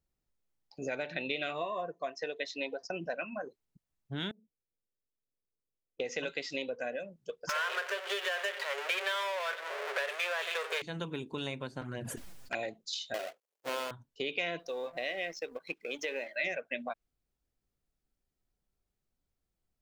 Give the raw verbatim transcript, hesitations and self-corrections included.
ज्यादा ठंडी ना हो। और कौन से लोकेशन नहीं पसंद? धर्म वाले? हम्म कैसे लोकेशन नहीं बता रहे हो जो पसंद? हाँ मतलब जो ज्यादा ठंडी ना हो और गर्मी वाली लोकेशन तो बिल्कुल नहीं पसंद है। अच्छा हाँ ठीक है, तो है ऐसे कई जगह है ना यार अपने पास।